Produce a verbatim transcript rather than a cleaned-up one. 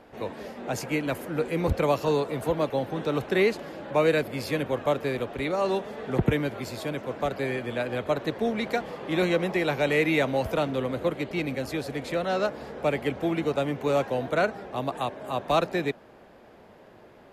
Así que la, lo, hemos trabajado en forma conjunta los tres. Va a haber adquisiciones por parte de los privados, los premios de adquisiciones por parte de, de, la, de la parte pública y lógicamente que las galerías mostrando lo mejor que tienen, que han sido seleccionadas para que el público también pueda comprar aparte de